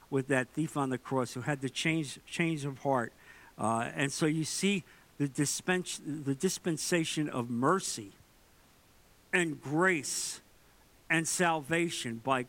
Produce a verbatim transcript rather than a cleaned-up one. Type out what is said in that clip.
with that thief on the cross who had the change, change of heart. Uh, and so you see the, dispense, the dispensation of mercy and grace and salvation by